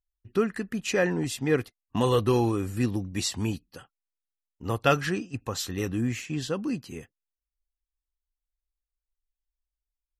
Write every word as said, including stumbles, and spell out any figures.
только печальную смерть молодого Виллугби-Смитта, но также и последующие события.